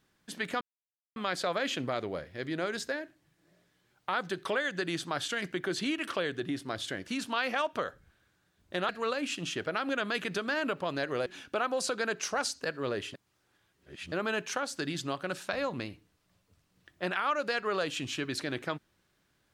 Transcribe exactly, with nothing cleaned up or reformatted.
He's become my salvation, by the way. Have you noticed that? I've declared that he's my strength because he declared that he's my strength. He's my helper in that relationship. And I'm going to make a demand upon that relationship. But I'm also going to trust that relationship. And I'm going to trust that he's not going to fail me. And out of that relationship is going to come